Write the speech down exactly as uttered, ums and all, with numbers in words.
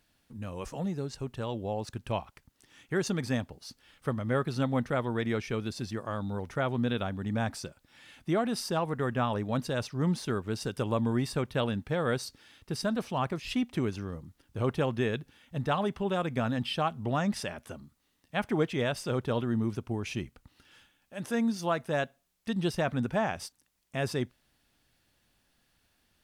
No, if only those hotel walls could talk. Here are some examples. From America's number one travel radio show, this is your R M World Travel Minute. I'm Rudy Maxa. The artist Salvador Dali once asked room service at the Le Meurice Hotel in Paris to send a flock of sheep to his room. The hotel did, and Dali pulled out a gun and shot blanks at them, after which he asked the hotel to remove the poor sheep. And things like that didn't just happen in the past. As a